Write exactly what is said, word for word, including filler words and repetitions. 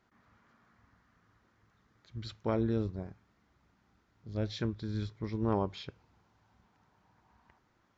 Ты бесполезная. Зачем ты здесь нужна вообще?